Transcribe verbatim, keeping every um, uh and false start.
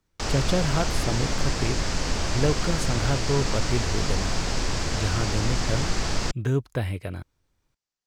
ᱪᱟᱪᱟᱨᱦᱟᱫ ᱥᱟᱹᱢᱩᱫ ᱠᱷᱟᱹᱛᱤᱨ ᱞᱟᱹᱣᱠᱟᱹ ᱥᱟᱸᱜᱷᱟᱨ ᱫᱚ ᱵᱟᱹᱛᱤᱞ ᱦᱩᱭ ᱞᱮᱱᱟ, ᱡᱟᱦᱟᱸ ᱫᱚ ᱢᱤᱫᱴᱟᱝ ᱫᱟᱹᱵᱽ ᱛᱟᱦᱮᱸ ᱠᱟᱱᱟ ᱾